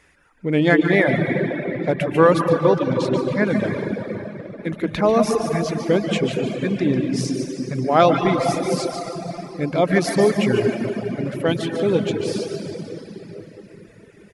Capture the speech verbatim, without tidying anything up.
When a young man had traversed the wilderness of Canada and could tell us of his adventures with Indians and wild beasts, and of his sojourn in the French villages.